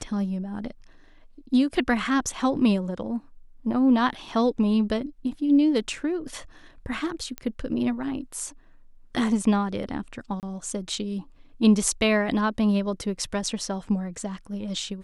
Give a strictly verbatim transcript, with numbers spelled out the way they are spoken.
tell you about it. You could perhaps help me a little. No, not help me, but if you knew the truth, perhaps you could put me to rights." "That is not it, after all," said she, in despair at not being able to express herself more exactly as she